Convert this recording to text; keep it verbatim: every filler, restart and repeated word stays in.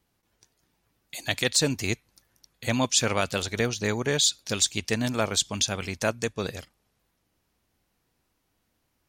En aquest sentit, hem observat els greus deures dels qui tenen la responsabilitat de poder.